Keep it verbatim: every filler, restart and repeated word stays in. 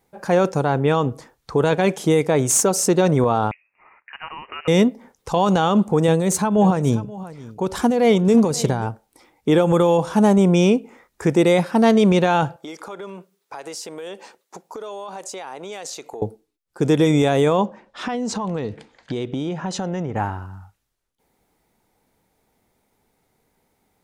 하여더라면 돌아갈 기회가 있었으려니와 더 나은 본향을 사모하니 곧 하늘에 있는 것이라. 이러므로 하나님이 그들의 하나님이라 일컬음 받으심을 부끄러워하지 아니하시고 그들을 위하여 한 성을 예비하셨느니라.